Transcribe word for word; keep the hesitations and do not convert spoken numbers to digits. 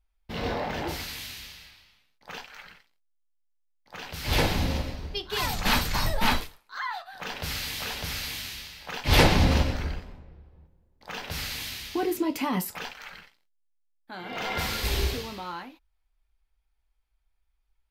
What is my task? Huh? Who am I?